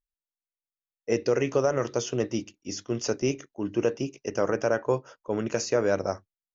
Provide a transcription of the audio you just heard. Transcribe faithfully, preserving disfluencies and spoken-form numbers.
Etorriko da nortasunetik, hizkuntzatik, kulturatik, eta horretarako komunikazioa behar da.